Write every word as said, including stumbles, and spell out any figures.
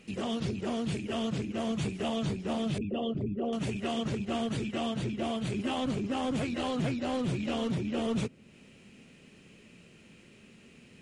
Iran, Iran, Iran, Iran, Iran, Iran, Iran, Iran, Iran, Iran, Iran, Iran, Iran, Iran, Iran, Iran, Iran, Iran, Iran.